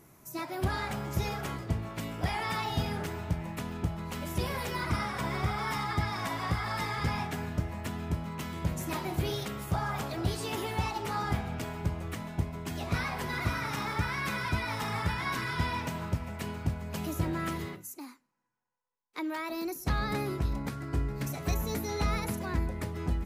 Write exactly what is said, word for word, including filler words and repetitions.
Snapping one, two, where are you? You're stealing my heart. Snapping three, four, don't need you here anymore. Get out of my heart. 'Cause I might snap. I'm writing a song, so this is the last one.